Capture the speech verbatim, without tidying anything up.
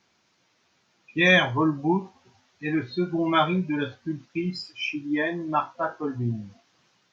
Pierre Wohlbutt est le second mari de la sculptrice chilienne Marta Colvin.